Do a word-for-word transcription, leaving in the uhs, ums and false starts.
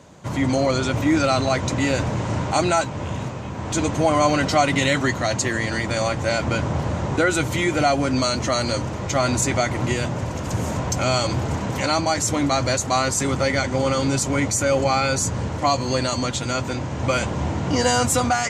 A few more. There's a few that I'd like to get. I'm not to the point where I want to try to get every criterion or anything like that, but there's a few that I wouldn't mind trying to trying to see if I could get. Um, and I might swing by Best Buy and see what they got going on this week sale-wise. Probably not much of nothing, but you know, and some back